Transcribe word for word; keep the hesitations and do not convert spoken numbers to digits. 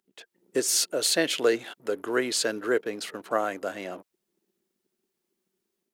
It's essentially the grease and drippings from frying the ham.